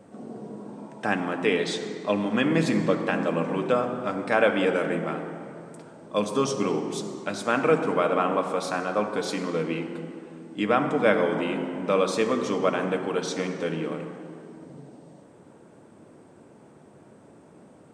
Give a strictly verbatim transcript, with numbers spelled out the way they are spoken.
Tanmateix, el moment més impactant de la ruta encara havia d'arribar. Els dos grups es van retrobar davant la façana del Casino de Vic i van poder gaudir de la seva exuberant decoració interior.